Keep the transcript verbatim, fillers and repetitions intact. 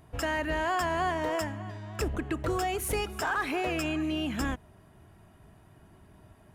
तारा टुक टुक ऐसे काहे निहा